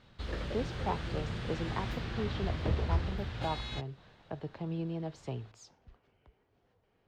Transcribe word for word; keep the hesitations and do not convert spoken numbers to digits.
This practice is an application of the Catholic doctrine of the Communion of Saints.